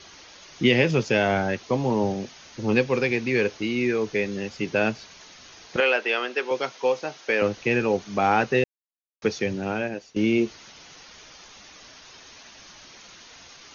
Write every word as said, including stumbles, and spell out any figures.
Y es eso, o sea, es como, es un deporte que es divertido, que necesitas relativamente pocas cosas, pero es que los bates profesionales así